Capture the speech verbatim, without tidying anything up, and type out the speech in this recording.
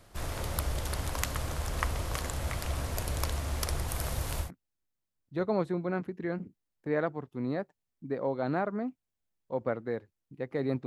Yo como soy un buen anfitrión, te da la oportunidad de o ganarme o perder. Ya quedaría en tu